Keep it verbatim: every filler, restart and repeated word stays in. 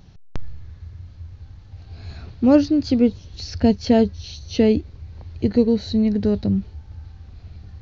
можно тебе скачать чай игру с анекдотом